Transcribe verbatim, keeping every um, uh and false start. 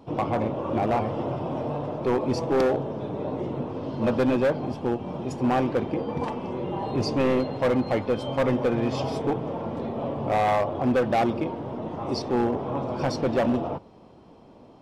पहाड़ है, नाला है, तो इसको मद्देनज़र इसको इस्तेमाल करके इसमें फॉरेन फाइटर्स, फॉरेन टेररिस्ट्स को आ, अंदर डाल के इसको खासकर जामुन